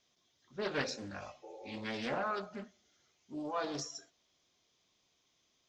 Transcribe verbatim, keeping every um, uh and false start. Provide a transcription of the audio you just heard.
Baba-tneɣ yenna-aɣ-d: uɣalet